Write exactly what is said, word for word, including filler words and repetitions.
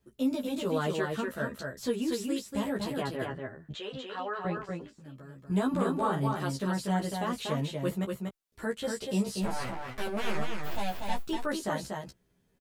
Individualize, Individualize your comfort, your comfort so you so sleep, sleep better, better together. together. J D Power ranks number, number, number one in customer, customer satisfaction, satisfaction with, with purchased in store. And now, fifty percent